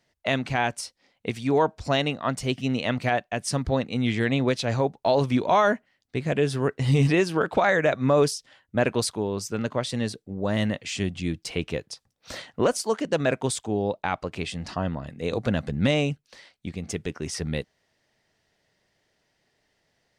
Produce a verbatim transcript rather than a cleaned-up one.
MCAT. If you're planning on taking the MCAT at some point in your journey, which I hope all of you are, because it is, re- it is required at most medical schools, then the question is, when should you take it? Let's look at the medical school application timeline. They open up in May. You can typically submit